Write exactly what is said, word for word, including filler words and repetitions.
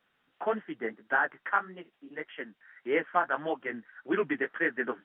confident that come next election, yes, Father Morgan will be the president of